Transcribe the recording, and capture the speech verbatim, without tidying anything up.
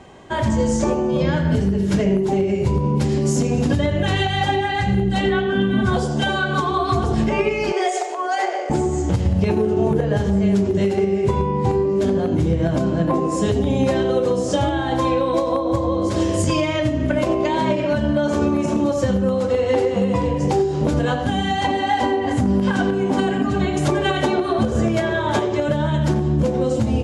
Desde frente, simplemente la mano nos damos y después que murmura la gente, nada me han enseñado los años, siempre caigo en los mismos errores, otra vez a brindar con extraños y a llorar por los míos.